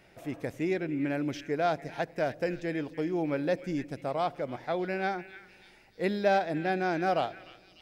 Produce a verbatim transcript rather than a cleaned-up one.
في كثير من المشكلات حتى تنجلي القيوم التي تتراكم حولنا، إلا أننا نرى